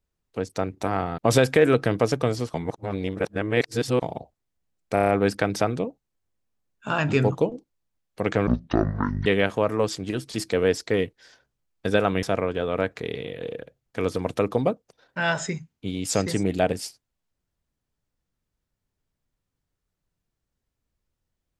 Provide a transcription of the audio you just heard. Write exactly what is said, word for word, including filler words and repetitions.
pues tanta, o sea, es que lo que me pasa con esos como con Imbreme es eso, tal vez cansando Ah, un entiendo. poco, porque llegué a jugar los Injustice que ves que es de la misma desarrolladora que, que los de Mortal Kombat Ah, sí. y son Sí, sí. similares.